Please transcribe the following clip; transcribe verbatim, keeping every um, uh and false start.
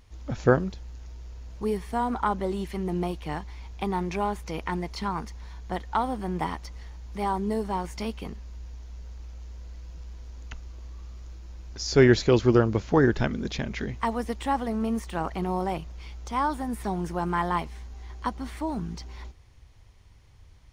Affirmed? We affirm our belief in the Maker, in Andraste and the chant, but other than that, there are no vows taken. So your skills were learned before your time in the Chantry? I was a traveling minstrel in Orlais. Tales and songs were my life. I performed.